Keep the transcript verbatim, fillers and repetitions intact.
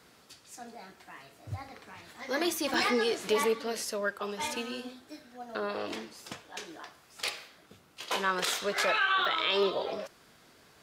Let me see if I can get Disney Plus to work on this T V. Um, and I'm gonna switch up the angle.